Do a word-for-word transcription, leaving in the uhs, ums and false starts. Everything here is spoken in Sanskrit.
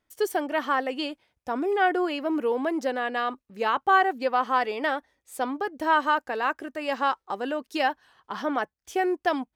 वस्तुसङ्ग्रहालये तमिळुनाडु एवं रोमन् जनानां व्यापारव्यवहारेण सम्बद्धाः कलाकृतयः अवलोक्य अहम् अत्यन्तं